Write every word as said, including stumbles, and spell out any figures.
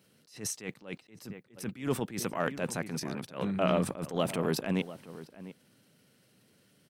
artistic, like it's a it's a beautiful piece of art. That second season of tele- of of The Leftovers, and the